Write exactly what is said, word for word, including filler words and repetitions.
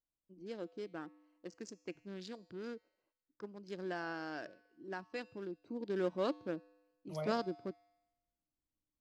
Dire: «OK, ben, est-ce que cette technologie, on peut, comment dire, la la faire pour le tour de l'Europe, Ouais. histoire de prot»